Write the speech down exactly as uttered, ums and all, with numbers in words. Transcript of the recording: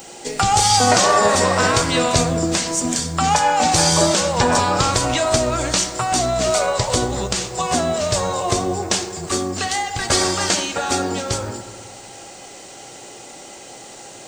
Oh, I'm yours. Oh, I'm yours. Oh, oh, baby, do you believe I'm yours?